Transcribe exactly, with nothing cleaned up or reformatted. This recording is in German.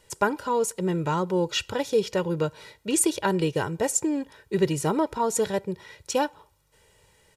Im Bankhaus im Warburg spreche ich darüber, wie sich Anleger am besten über die Sommerpause retten. Tja,